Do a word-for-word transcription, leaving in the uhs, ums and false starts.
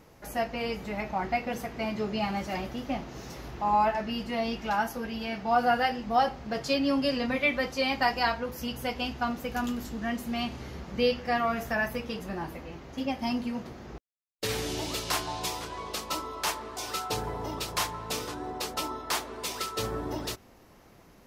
WhatsApp पे जो है कांटेक्ट कर सकते हैं जो भी आना चाहें, ठीक है। और अभी जो है ये क्लास हो रही है, बहुत ज़्यादा बहुत बच्चे नहीं होंगे, लिमिटेड बच्चे हैं, ताकि आप लोग सीख सकें, कम से कम स्टूडेंट्स में देखकर और इस तरह से केक्स बना सकें, ठीक है। Thank you.